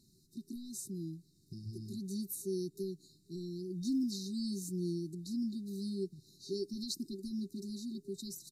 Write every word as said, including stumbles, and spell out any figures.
прекрасный. Mm-hmm. Это традиции, это э, гимн жизни, это гимн любви. И, конечно, когда мне предложили поучаствовать